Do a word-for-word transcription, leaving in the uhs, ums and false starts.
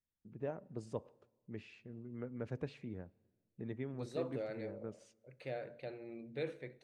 بتاع بالظبط، مش م- ما فتش فيها، لان في ممثلين بالظبط بيفتوا فيها يعني. بس. ك... كان بيرفكت